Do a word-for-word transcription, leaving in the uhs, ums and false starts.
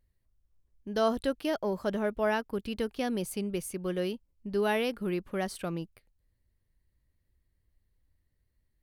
দহটকীয়া ঔষধৰ পৰা কোটিটকীয়া মেচিন বেচিবলৈ দুৱাৰে ঘূৰি ফুৰা শ্ৰমিক